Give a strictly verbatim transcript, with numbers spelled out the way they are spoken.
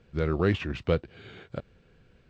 that are racers, but uh,